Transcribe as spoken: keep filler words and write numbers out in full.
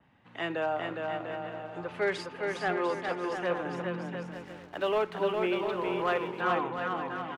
And, uh, and, uh, and uh, in the first, the first Samuel chapter seven, and the Lord told me to write it down.